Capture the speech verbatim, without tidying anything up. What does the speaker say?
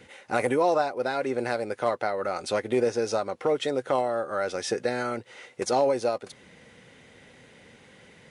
And I can do all that without even having the car powered on. So I can do this as I'm approaching the car or as I sit down. It's always up. It's